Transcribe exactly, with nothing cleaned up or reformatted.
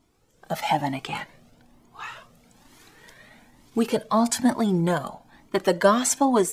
of heaven again. Wow. We can ultimately know that the gospel was